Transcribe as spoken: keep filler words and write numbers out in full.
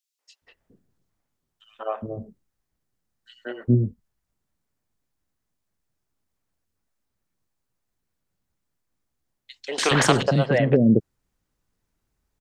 اه. آه. مم. مم. انتوا انتوا الخمسه الخمسه مثلا يعني. مثلا